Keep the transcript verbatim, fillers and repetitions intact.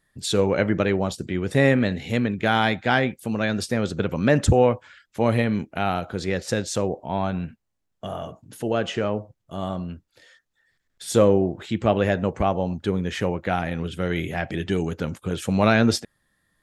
So everybody wants to be with him and him and Guy. Guy, from what I understand, was a bit of a mentor for him because uh, he had said so on uh, Fawad show. Um, so he probably had no problem doing the show with Guy and was very happy to do it with him because from what I understand,